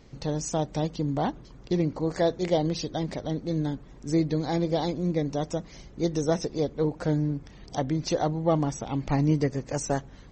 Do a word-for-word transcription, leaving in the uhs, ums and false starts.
ta sa takin ba, irin ko ka ɗiga mishi ɗan kaɗan ɗin nan zai don an riga an inganta ta yadda za ta iya ɗaukan abinci abubuwa masu amfani daga ƙasa